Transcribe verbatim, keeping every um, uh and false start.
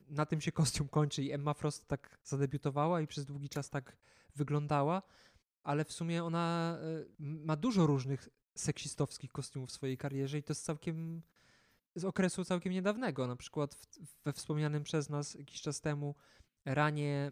na tym się kostium kończy i Emma Frost tak zadebiutowała i przez długi czas tak wyglądała, ale w sumie ona ma dużo różnych seksistowskich kostiumów w swojej karierze i to jest całkiem z okresu całkiem niedawnego. Na przykład w, we wspomnianym przez nas jakiś czas temu ranie